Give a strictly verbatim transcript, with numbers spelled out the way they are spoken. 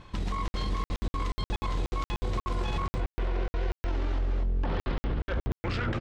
Мужик,